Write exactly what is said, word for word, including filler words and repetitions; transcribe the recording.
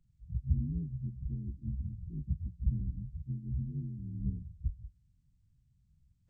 The Lord had gone into the state of decay, there was no longer light.